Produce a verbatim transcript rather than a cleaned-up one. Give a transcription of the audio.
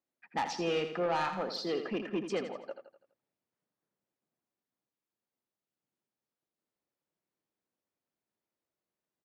哪些歌啊，或者是可以推荐我的？